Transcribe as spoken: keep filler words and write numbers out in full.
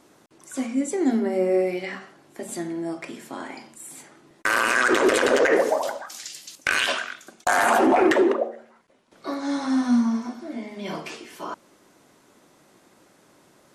So who's in the mood for some milky fights? Oh, milky fight.